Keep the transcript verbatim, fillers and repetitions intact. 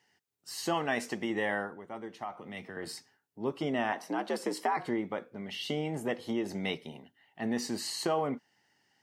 so nice to be there with other chocolate makers, looking at not just his factory, but the machines that he is making. And this is so important.